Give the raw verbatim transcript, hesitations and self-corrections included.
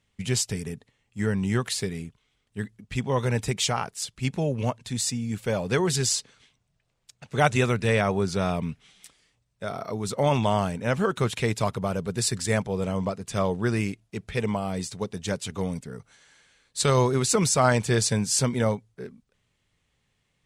you just stated, you're in New York City. You're, people are going to take shots. People want to see you fail. There was this, I forgot the other day I was um, uh, I was online, and I've heard Coach K talk about it, but this example that I'm about to tell really epitomized what the Jets are going through. So it was some scientist and some, you know,